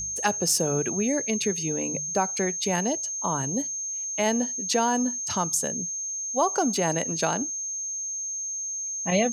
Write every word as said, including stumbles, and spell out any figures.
This episode, we are interviewing Doctor Janet Ahn and John Thompson. Welcome, Janet and John. Hi,